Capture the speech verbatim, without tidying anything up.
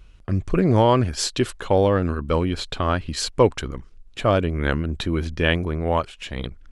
And putting on his stiff collar and rebellious tie, he spoke to them, chiding them into his dangling watch chain.